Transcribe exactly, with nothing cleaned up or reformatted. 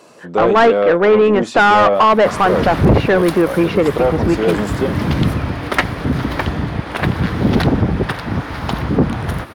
a like, a rating, a star, all that fun stuff. We surely do appreciate it because we can